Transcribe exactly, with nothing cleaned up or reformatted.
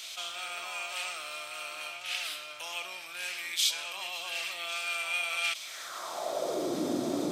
آروم نمیشه.